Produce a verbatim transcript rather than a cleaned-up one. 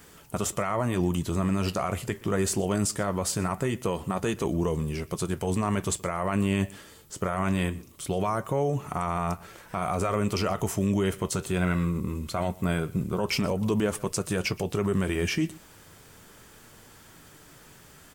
na to správanie ľudí. To znamená, že tá architektúra je slovenská vlastne na tejto, na tejto úrovni, že v podstate poznáme to správanie, správanie Slovákov a, a, a zároveň to, že ako funguje v podstate, neviem, samotné ročné obdobia v podstate a čo potrebujeme riešiť.